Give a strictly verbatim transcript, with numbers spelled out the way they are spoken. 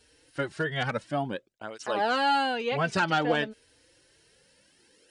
f- figuring out how to film it. I was like, oh, yeah, one time I film. went